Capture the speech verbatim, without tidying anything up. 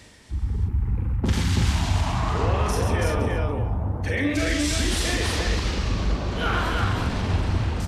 天外水星